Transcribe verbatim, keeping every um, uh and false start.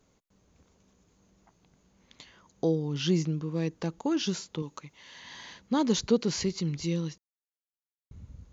О, жизнь бывает такой жестокой. Надо что-то с этим делать.